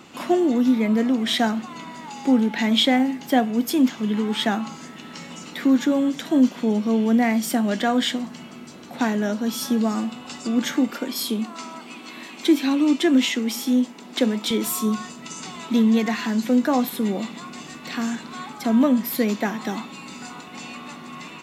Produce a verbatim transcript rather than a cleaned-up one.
空无一人的路上，步履蹒跚在无尽头的路上，途中痛苦和无奈向我招手，快乐和希望无处可寻。这条路这么熟悉，这么窒息，凛冽的寒风告诉我，它叫梦碎大道。